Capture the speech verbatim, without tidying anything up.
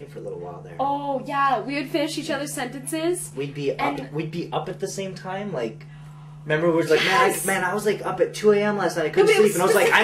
for a little while there. Oh yeah, we would finish each other's sentences. We'd be and... up. We'd be up at the same time. Like, remember, we was like, yes. man, I, man, I was like up at two A M last night. I couldn't no, sleep, and I was like, I.